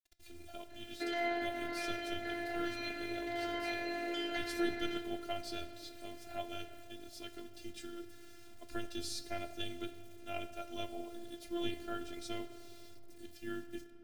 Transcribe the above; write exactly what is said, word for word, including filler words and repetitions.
to help you to stay in such an encouragement and helps. It's very biblical concepts of how that it's like a teacher apprentice kind of thing, but not at that level. It's really encouraging. So if you're if